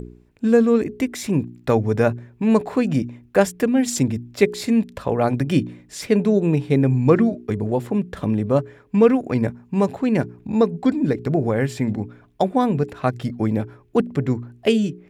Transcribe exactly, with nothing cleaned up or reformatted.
ꯂꯂꯣꯜ-ꯏꯇꯤꯛꯁꯤꯡ ꯇꯧꯕꯗ ꯃꯈꯣꯏꯒꯤ ꯀꯁꯇꯃꯔꯁꯤꯡꯒꯤ ꯆꯦꯛꯁꯤꯟ-ꯊꯧꯔꯥꯡꯗꯒꯤ ꯁꯦꯟꯗꯣꯡꯅ ꯍꯦꯟꯅ ꯃꯔꯨꯑꯣꯏꯕ ꯋꯥꯐꯝ ꯊꯝꯂꯤꯕ, ꯃꯔꯨꯑꯣꯏꯅ ꯃꯈꯣꯏꯅ ꯃꯒꯨꯟ ꯂꯩꯇꯕ ꯋꯥꯏꯌꯔꯁꯤꯡꯕꯨ ꯑꯋꯥꯡꯕ ꯊꯥꯛꯀꯤ ꯑꯣꯏꯅ ꯎꯠꯄꯗꯨ ꯑꯩ